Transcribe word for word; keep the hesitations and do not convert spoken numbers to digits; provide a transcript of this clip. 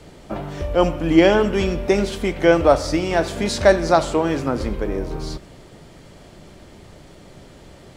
ampliando e intensificando assim as fiscalizações nas empresas.